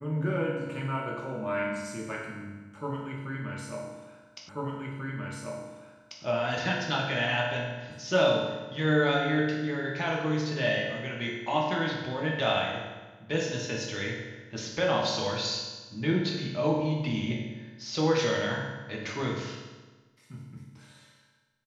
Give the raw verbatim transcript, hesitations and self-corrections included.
Doing good. Came out of the coal mine to see if I can permanently free myself. Permanently free myself. Uh, that's not going to happen. So your uh, your your categories today are going to be authors born and died, business history, the spinoff source, new to the O E D, sojourner, and truth.